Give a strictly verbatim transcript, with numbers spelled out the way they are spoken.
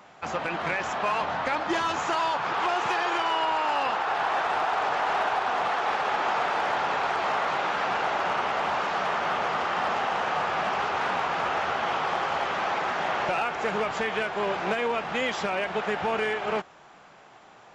Paso del Crespo, Cambiaso, dos cero. Ta akcja chyba przejdzie jako najładniejsza, jak do tej pory.